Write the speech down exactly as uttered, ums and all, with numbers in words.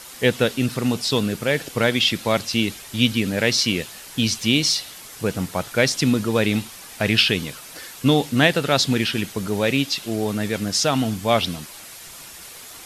Это информационный проект правящей партии «Единая Россия». И здесь, в этом подкасте, мы говорим о решениях. Но на этот раз мы решили поговорить о, наверное, самом важном.